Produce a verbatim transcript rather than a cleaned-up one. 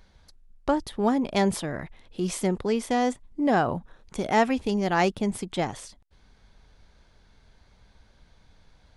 but one answer. He simply says no to everything that I can suggest.